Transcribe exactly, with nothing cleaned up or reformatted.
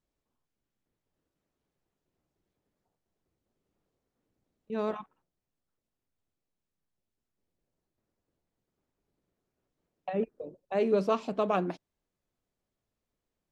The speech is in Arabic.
يا رب. ايوه ايوه صح طبعا.